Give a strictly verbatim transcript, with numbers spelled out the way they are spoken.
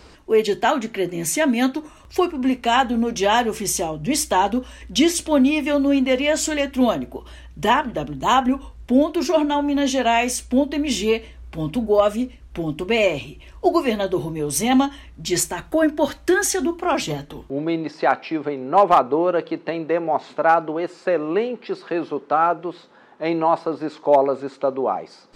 O edital de credenciamento foi publicado no Diário Oficial do Estado, disponível no endereço eletrônico w w w ponto jornal minas gerais ponto m g ponto gov ponto b r. O governador Romeu Zema destacou a importância do projeto. Uma iniciativa inovadora que tem demonstrado excelentes resultados em nossas escolas estaduais.